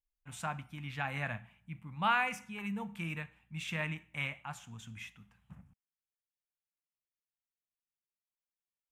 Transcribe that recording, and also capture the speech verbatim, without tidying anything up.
sabe que ele já era, e por mais que ele não queira, Michelle é a sua substituta.